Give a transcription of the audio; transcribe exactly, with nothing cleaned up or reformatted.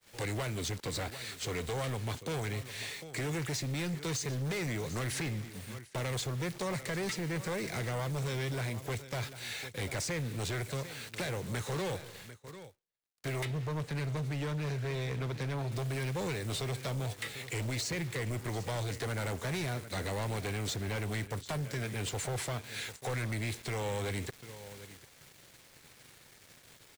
por igual, ¿no es cierto? O sea, sobre todo a los más pobres. Creo que el crecimiento es el medio, no el fin, para resolver todas las carencias que tiene este país. Acabamos de ver las encuestas eh, CACEN, ¿no es cierto? Claro, mejoró, pero no podemos tener dos millones de, no tenemos dos millones de pobres. Nosotros estamos eh, muy cerca y muy preocupados del tema de la Araucanía. Acabamos de tener un seminario muy importante en el SOFOFA con el ministro del Interior.